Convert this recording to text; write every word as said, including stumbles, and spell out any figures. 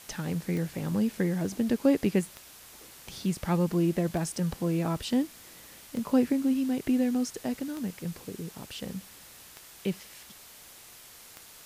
time for your family, for your husband to quit, because he's probably their best employee option. And quite frankly, he might be their most economic employee option. If